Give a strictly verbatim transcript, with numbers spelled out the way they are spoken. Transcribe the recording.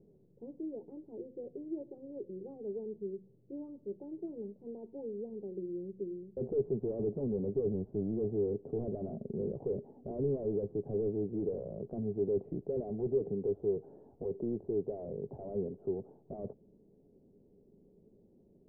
同时也安排一些音乐专业以外的问题，希望使观众能看到不一样的李云迪。这次主要的重点的作品是一个是图画展览会，然后另外一个是柴可夫斯基的钢琴协奏曲，这两部作品都是我第一次在台湾演出，然后